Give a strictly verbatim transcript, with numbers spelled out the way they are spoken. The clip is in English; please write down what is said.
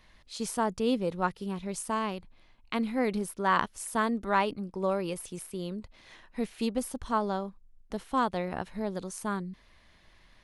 She saw David walking at her side, and heard his laugh, sun-bright and glorious he seemed, her Phoebus Apollo, the father of her little son.